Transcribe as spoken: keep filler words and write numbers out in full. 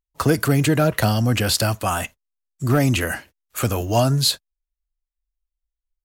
Click Grainger dot com or just stop by. Grainger, for the ones